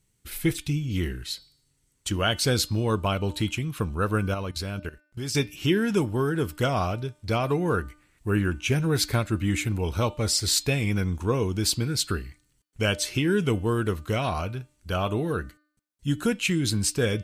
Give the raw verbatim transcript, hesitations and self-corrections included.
fifty years. To access more Bible teaching from Reverend Alexander, visit hear the word of god dot org, where your generous contribution will help us sustain and grow this ministry. That's hear the word of god dot org. You could choose instead